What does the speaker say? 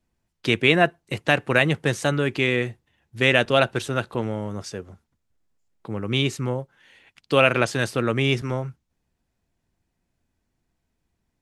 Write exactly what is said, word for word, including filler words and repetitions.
Qué pena estar por años pensando de que ver a todas las personas como, no sé, po, como lo mismo, todas las relaciones son lo mismo.